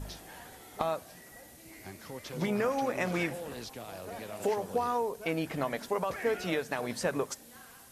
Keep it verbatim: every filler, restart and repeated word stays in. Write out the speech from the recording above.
Uh, we know, and we've, for a while in economics, for about thirty years now, we've said, look,